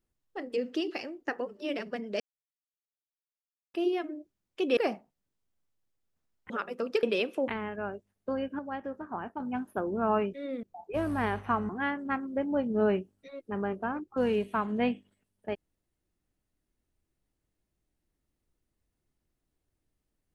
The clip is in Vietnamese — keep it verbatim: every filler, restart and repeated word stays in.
Mình dự kiến khoảng tầm bao nhiêu để mình để cái um, cái điểm này họ phải tổ chức địa điểm phù À rồi, tôi hôm qua tôi có hỏi phòng nhân sự rồi. ừ. Nếu mà phòng khoảng năm đến mười người, Ừ. mà mình có mười phòng đi, thì